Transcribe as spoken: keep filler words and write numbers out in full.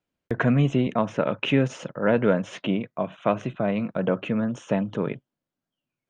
The committee also accused Radwanski of falsifying a document sent to it.